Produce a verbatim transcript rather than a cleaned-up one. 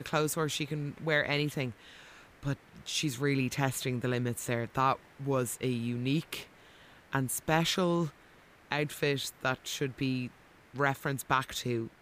clothes for her. She can wear anything. But she's really testing the limits there. That was a unique and special outfit that should be referenced back to